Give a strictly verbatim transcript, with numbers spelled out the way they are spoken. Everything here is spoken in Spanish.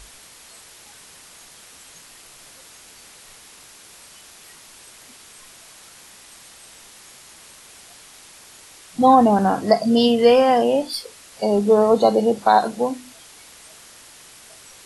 No, no, no. La- mi idea es, eh, yo ya dejé pago